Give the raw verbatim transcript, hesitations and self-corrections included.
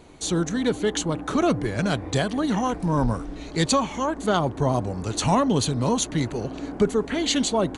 Surgery to fix what could have been a deadly heart murmur. It's a heart valve problem that's harmless in most people, but for patients like